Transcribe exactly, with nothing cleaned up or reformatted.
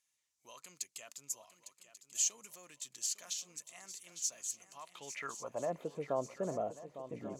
Welcome to Captain's Log, the show devoted to discussions and insights into pop culture with an emphasis on cinema in the